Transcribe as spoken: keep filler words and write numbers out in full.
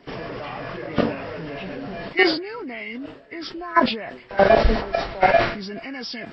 His new name is Magic. He's an innocent